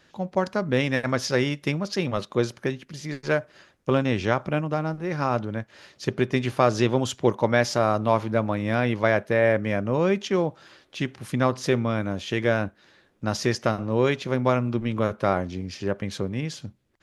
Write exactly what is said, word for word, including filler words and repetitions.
comporta bem, né? Mas isso aí tem uma, assim, umas coisas porque a gente precisa planejar para não dar nada errado, né? Você pretende fazer, vamos supor, começa às nove da manhã e vai até meia-noite, ou tipo, final de semana, chega na sexta-noite e vai embora no domingo à tarde? Você já pensou nisso?